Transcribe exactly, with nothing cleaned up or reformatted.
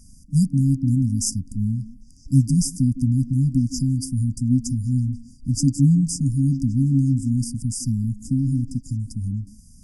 That night none of us slept well. Auguste thought there might now be a chance for her to reach her hand, and she dreamed she heard the well-known voice of her sire call her to come to him.